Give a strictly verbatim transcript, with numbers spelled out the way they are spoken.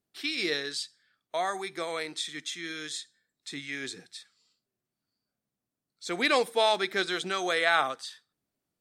key is, are we going to choose to use it? So we don't fall because there's no way out.